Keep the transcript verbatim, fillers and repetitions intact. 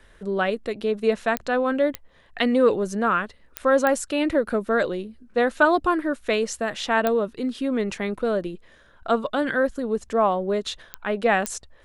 The light that gave the effect, I wondered, and knew it was not, for as I scanned her covertly, there fell upon her face that shadow of inhuman tranquillity, of unearthly withdrawal which, I guessed,